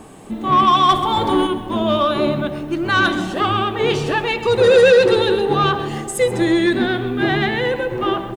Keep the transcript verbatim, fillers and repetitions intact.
Enfant de poème, il n'a jamais, jamais connu de loi. Si tu ne m'aimes pas,